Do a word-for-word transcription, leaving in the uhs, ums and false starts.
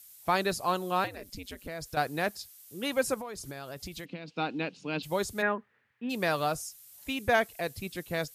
Find us online at teacher cast dot net. Leave us a voicemail at teacher cast dot net slash voicemail. Email us feedback at teacher cast